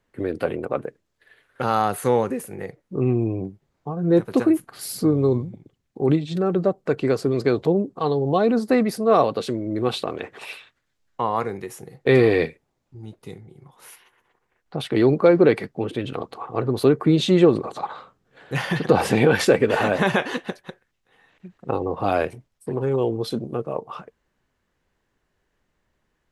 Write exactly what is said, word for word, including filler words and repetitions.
キュメンタリーの中で。ああ、そうですね。うん。あれ、ネッやっぱじゃあ、トフリックスのうん、オリジナルだった気がするんですけど、トン、あの、マイルズ・デイビスのは私見ましたね。ああ、あるんですね。じゃあ、ええ。見てみます。確かよんかいぐらい結婚してんじゃなかったかな。あれでもそれクインシー・ジョーンズだったかな。ちょっと忘れましたけど、はい。あの、はい。その辺は面白い。なんか、はい。